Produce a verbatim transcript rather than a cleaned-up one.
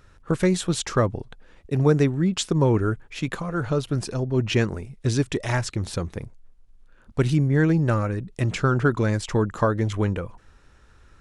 Her face was troubled, and when they reached the motor, she caught her husband's elbow gently, as if to ask him something. But he merely nodded and turned her glance toward Cargan's window.